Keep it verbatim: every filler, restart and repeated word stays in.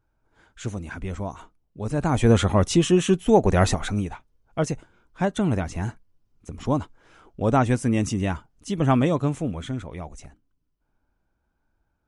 师傅，你还别说啊，我在大学的时候其实是做过点小生意的，而且还挣了点钱。怎么说呢？我大学四年期间啊，基本上没有跟父母伸手要过钱。